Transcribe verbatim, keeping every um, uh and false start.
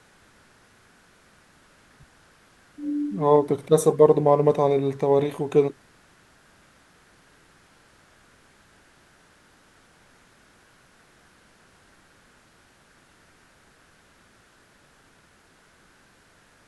اه، تكتسب برضه معلومات عن التواريخ وكده.